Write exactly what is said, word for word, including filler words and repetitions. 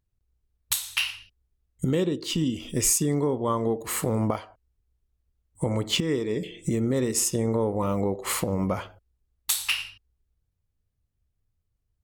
Mmere ki esinga obwangu okufumba? Omuceere y'emmere esinga obwangu okufumba.